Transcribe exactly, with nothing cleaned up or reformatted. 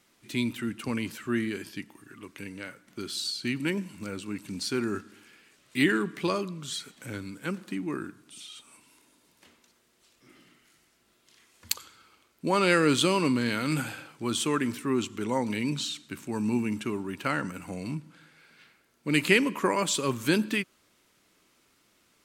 eighteen through twenty-three, I think we're looking at this evening as we consider earplugs and empty words. One Arizona man was sorting through his belongings before moving to a retirement home when he came across a vintage